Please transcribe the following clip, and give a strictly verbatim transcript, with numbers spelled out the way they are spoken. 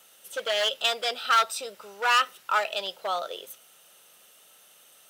today, and then how to graph our inequalities.